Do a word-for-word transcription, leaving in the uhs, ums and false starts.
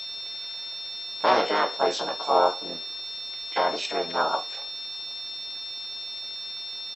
Find a dry place on a cloth and dry the string off.